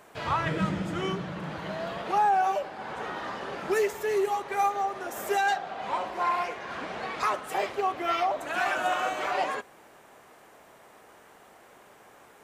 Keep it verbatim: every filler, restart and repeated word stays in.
All right, number two. Well, we see your girl on the set. Okay. I'll take your girl.